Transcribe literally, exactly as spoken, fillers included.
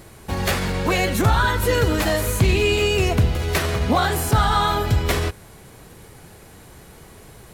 We're drawn to the sea. One song.